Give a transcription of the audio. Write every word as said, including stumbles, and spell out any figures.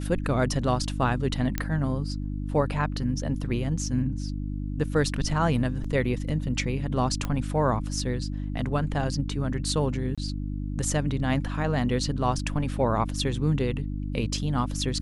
Foot Guards had lost five lieutenant colonels, four captains, and three ensigns. The first Battalion of the thirtieth Infantry had lost twenty-four officers and one thousand two hundred soldiers. The seventy-ninth Highlanders had lost twenty-four officers wounded, eighteen officers